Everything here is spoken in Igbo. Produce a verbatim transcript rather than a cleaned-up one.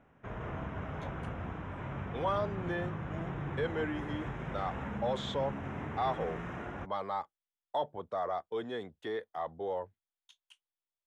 Nwanne m emerighị na ọsọ ahụ mana ọ pụtara onye nke abụọ.